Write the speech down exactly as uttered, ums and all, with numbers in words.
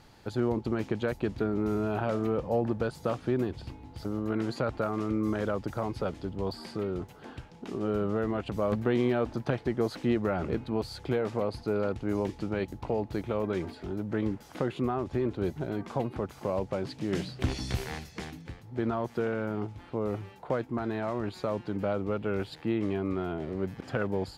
So we want to make a jacket and have all the best stuff in it. So when we sat down and made out the concept, it was uh, uh, very much about bringing out the technical ski brand. It was clear for us that we want to make quality clothing, so bring functionality into it and comfort for alpine skiers. Been out there for quite many hours out in bad weather skiing and uh, with terrible